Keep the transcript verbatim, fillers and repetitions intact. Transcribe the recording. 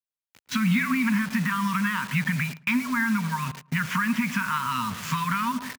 So you don't even have to download an app. You can be anywhere in the world. Your friend takes a, a photo,